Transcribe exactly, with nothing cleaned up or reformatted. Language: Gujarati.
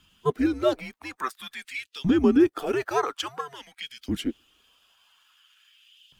ફિલ્મના ગીતની પ્રસ્તુતિથી તમે મને ખરેખર અચંબામાં મૂકી દીધો છે.